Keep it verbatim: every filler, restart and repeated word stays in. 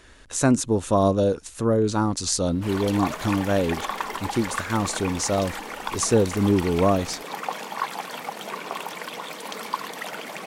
A sensible father throws out a son who will not come of age and keeps the house to himself. It serves the Mughal right.